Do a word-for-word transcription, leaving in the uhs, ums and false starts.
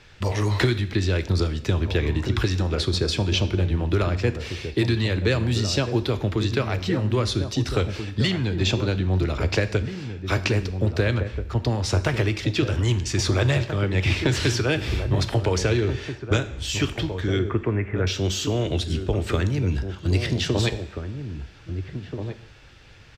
Bonjour. Que du plaisir avec nos invités, Henri-Pierre Galetti, président de l'Association des championnats du monde de la raclette, et Denis Albert, musicien, auteur, compositeur, à qui on doit ce titre, l'hymne des championnats du monde de la raclette. Raclette, on t'aime. Quand on s'attaque à l'écriture d'un hymne, c'est solennel quand même, c'est solennel, mais on ne se prend pas au sérieux. Ben, surtout que quand on écrit la chanson, on ne se dit pas on fait un hymne, on écrit une chanson. On écrit une chanson.